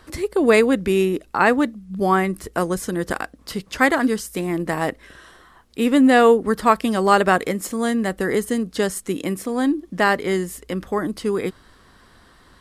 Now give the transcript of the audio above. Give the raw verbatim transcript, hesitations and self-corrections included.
Takeaway would be, I would want a listener to to try to understand that even though we're talking a lot about insulin, that there isn't just the insulin that is important to it.